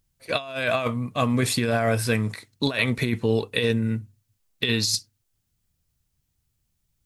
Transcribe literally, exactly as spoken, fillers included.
I, I'm I'm with you there. I think letting people in is